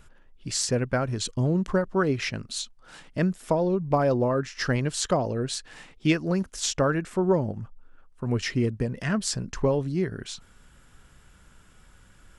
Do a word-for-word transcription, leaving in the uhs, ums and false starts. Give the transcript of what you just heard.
He set about his own preparations, and, followed by a large train of scholars, he at length started for Rome, from which he had been absent twelve years.